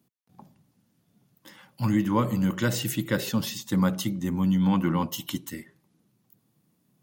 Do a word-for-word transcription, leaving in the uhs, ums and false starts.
On lui doit une classification systématique des monuments de l'Antiquité.